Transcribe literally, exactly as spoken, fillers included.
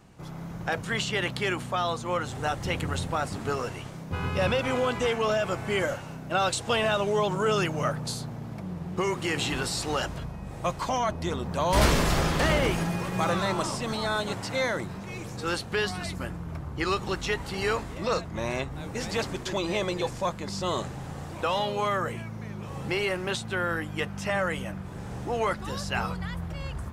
I appreciate a kid who follows orders without taking responsibility. Yeah, maybe one day we'll have a beer, and I'll explain how the world really works. Who gives you the slip? A car dealer, dawg. Hey! By the name of Simeon Yeteri. So this businessman, he look legit to you? Look, man, it's just between him and your fucking son. Don't worry. Me and Mister Yetarian, we'll work this out.